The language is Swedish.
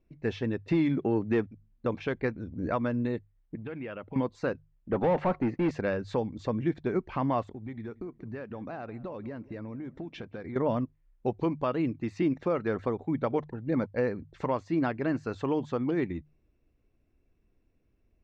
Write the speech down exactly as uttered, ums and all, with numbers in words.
inte känner till och det, de försöker ja, men, dölja det på något sätt. Det var faktiskt Israel som, som lyfte upp Hamas och byggde upp där de är idag egentligen. Och nu fortsätter Iran och pumpar in till sin fördel för att skjuta bort problemet eh, från sina gränser så långt som möjligt.